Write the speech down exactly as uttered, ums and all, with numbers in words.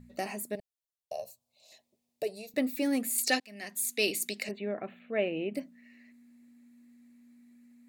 that has been abusive. But you've been feeling stuck in that space because you're afraid